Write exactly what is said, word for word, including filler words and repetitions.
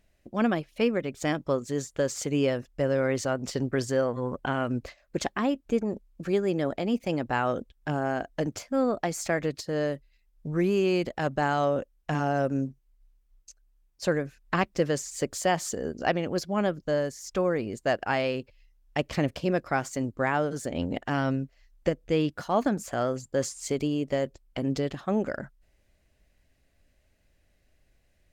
One of my favorite examples is the city of Belo Horizonte in Brazil, um, which I didn't really know anything about uh, until I started to read about um, sort of activist successes. I mean, it was one of the stories that I I kind of came across in browsing, um, that they call themselves the city that ended hunger.